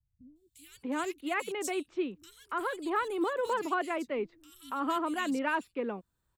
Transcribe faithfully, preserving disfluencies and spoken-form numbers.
ध्यान किएक नहि दैत छी? अहाँक ध्यान इम्हर उम्हर भऽ जाइत अछि। अहाँ हमरा निराश केलहुँ।